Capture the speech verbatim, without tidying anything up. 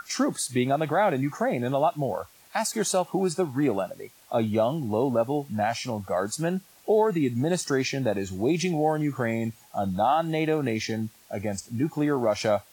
troops being on the ground in Ukraine, and a lot more. Ask yourself, who is the real enemy? A young, low-level National Guardsman, or the administration that is waging war in Ukraine, a non-NATO nation, against nuclear Russia,